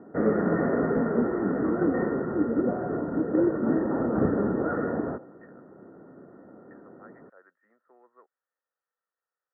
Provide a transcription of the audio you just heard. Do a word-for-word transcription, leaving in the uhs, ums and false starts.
Ihre beigekleidete Jeanshose